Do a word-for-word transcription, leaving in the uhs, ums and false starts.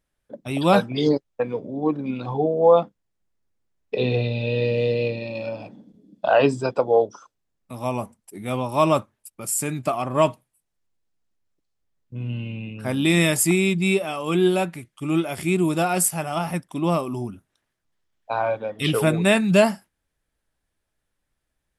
ايوه. خلينا نقول إن هو آه... عزت أبو عوف. غلط، اجابة غلط، بس انت قربت. مم. خليني يا سيدي اقول لك الكلو الاخير، وده اسهل واحد كلو هقوله لك. تعالى مش هقول. الفنان ده